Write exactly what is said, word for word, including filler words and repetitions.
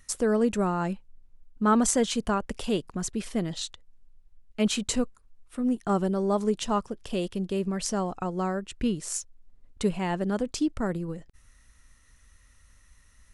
It's thoroughly dry. Mama said she thought the cake must be finished, and she took from the oven a lovely chocolate cake and gave Marcella a large piece to have another tea party with.